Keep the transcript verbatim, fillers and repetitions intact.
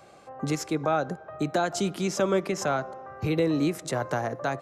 जिसके बाद इताची की समय के साथ हिडन लीफ जाता है ताकि